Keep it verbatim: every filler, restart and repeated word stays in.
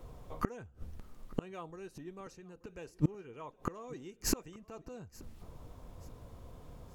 Akle. Den gamle symaskinen etter bestemor. Rakla og gikk så fint at det.